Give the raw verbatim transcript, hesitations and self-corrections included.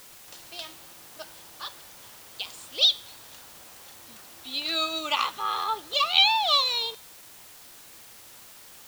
Bam. Look. Up. Yes. Leap. Beautiful. Yay!